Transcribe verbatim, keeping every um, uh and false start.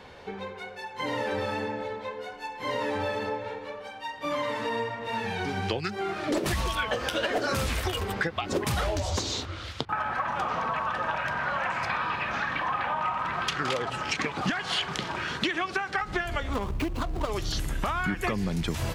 너는? 그래 맞아. 야 씨! 네 형사 깡패 막 이거 개 타고 가고 씨. 아, 육감 만족.